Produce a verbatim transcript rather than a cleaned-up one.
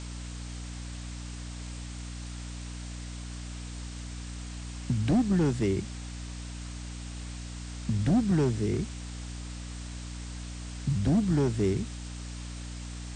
W, W, W,